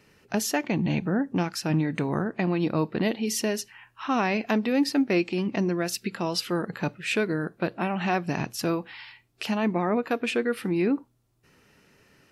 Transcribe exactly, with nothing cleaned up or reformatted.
A second neighbor knocks on your door, and when you open it, he says, "Hi, I'm doing some baking, and the recipe calls for a cup of sugar, but I don't have that, so can I borrow a cup of sugar from you?"